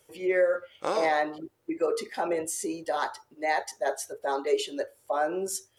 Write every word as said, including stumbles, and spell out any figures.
year, oh. and you go to come in see dot net. That's the foundation that funds